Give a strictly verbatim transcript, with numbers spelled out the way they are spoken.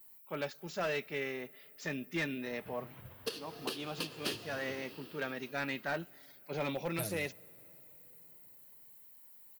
con la excusa de que se entiende por, ¿no? Como aquí hay más influencia de cultura americana y tal, pues a lo mejor no claro. se